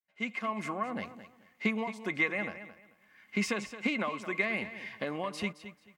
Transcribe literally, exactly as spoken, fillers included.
He comes running. He wants to get in it. He says he knows the game. And once he